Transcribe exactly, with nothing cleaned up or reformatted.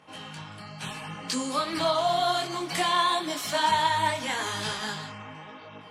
Tu amor nunca me falla.